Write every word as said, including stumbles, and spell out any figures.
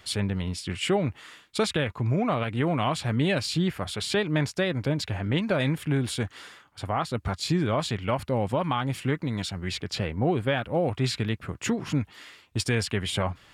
sende dem i institution, så skal kommuner og regioner også have mere at sige for sig selv, mens staten den skal have mindre indflydelse. Og så varsler partiet også et loft over, hvor mange flygtninge, som vi skal tage imod hvert år. Det skal ligge på tusind. I stedet skal vi så